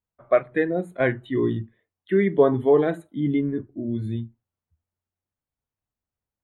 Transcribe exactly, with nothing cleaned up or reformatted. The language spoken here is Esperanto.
apartenas al tiuj, kiuj bonvolas ilin uzi.